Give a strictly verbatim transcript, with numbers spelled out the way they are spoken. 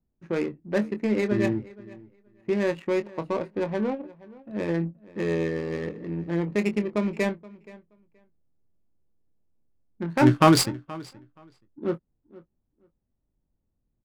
شوية، بس فيها إيه بقى؟ مم. فيها شوية خصائص كده حلوة. آه، آه، أنا قلت لك التيم بيكون من كام؟ من من خمسة. خمسة.